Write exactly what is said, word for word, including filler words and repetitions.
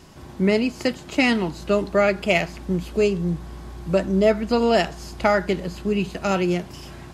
Many such channels don't broadcast from Sweden, but nevertheless target a Swedish audience.